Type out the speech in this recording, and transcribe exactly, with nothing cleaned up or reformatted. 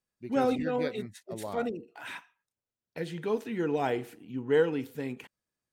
Because well, you you're know, getting it's a it's lot. funny. As you go through your life, you rarely think